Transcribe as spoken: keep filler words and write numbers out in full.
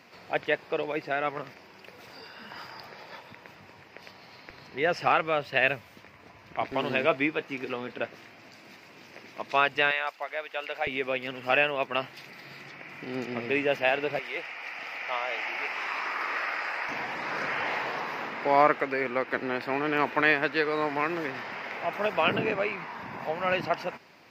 आ check करो भाई शहर अपना, यह सार बस शहर ਆਪਾਂ ਨੂੰ ਹੈਗਾ बीस पच्चीस किलोमीटर। ਆਪਾਂ ਅੱਜ ਆਏ ਆਪਾਂ ਕਿਹਾ ਵੀ ਚੱਲ ਦਿਖਾਈਏ ਬਾਈਆਂ ਨੂੰ ਸਾਰਿਆਂ ਨੂੰ ਆਪਣਾ ਅੰਗਰੀ ਦਾ ਸ਼ਹਿਰ ਦਿਖਾਈਏ ਤਾਂ ਆਏ ਸੀਗੇ। ਪਾਰਕ ਦੇਖ ਲਓ ਕਿੰਨੇ ਸੋਹਣੇ ਨੇ। ਆਪਣੇ ਹਜੇ ਕਦੋਂ ਬਣਨਗੇ? ਆਪਣੇ ਬਣਨਗੇ ਬਾਈ ਆਉਣ ਵਾਲੇ ਸੱਠ